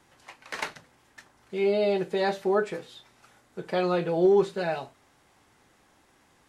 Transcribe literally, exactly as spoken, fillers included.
And a fast fortress, but kind of like the old style.